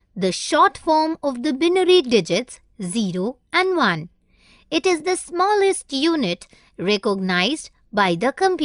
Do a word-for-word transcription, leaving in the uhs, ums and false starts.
the short form of the binary digits zero and one. It is the smallest unit recognized by the computer.